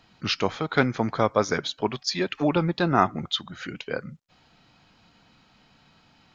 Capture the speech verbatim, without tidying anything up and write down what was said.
Stoffe können vom Körper selbst produziert oder mit der Nahrung zugeführt werden.